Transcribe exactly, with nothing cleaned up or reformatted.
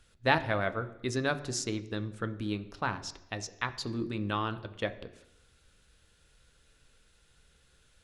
That, however, is enough to save them from being classed as absolutely non-objective.